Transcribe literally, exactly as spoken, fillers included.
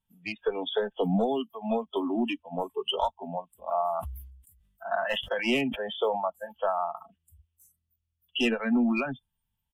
vista in un senso molto molto ludico, molto gioco, molto uh, uh, esperienza, insomma, senza chiedere nulla.